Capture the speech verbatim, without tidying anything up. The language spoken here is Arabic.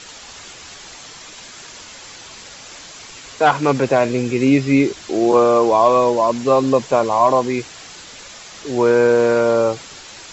احمد بتاع الانجليزي و... وع- وعبد الله بتاع العربي و...